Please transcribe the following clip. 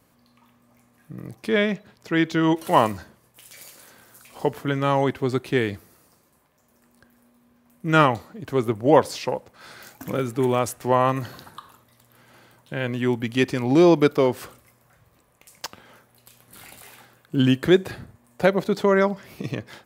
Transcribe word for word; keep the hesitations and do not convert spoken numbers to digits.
Okay, three, two, one. Hopefully now it was okay. No, it was the worst shot. Let's do last one. And you'll be getting a little bit of liquid type of tutorial.